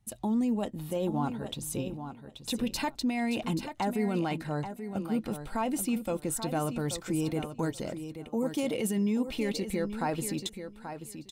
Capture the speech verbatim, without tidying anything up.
It's only what they want her to see. To protect Mary and everyone like her, a group of privacy-focused developers created Orchid. Orchid is a new peer-to-peer privacy tool